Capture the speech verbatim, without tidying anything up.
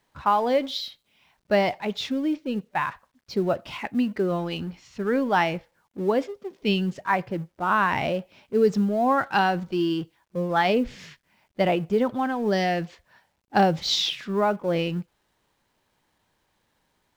college, but I truly think back to what kept me going through life wasn't the things I could buy. It was more of the life that I didn't want to live, of struggling.